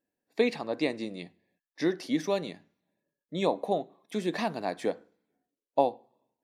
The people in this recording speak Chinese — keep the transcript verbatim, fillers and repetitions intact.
非常的惦记你，直提说你，你有空就去看看他去。哦，